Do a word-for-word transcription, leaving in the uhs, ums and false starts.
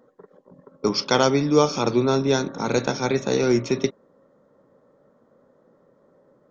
Euskara Bildua jardunaldian arreta jarri zaio hitzetik kanpo.